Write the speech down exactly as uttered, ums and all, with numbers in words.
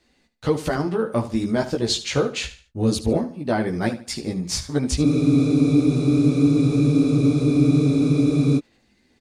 co-founder of the Methodist Church, was born. He died in nineteen seventeen.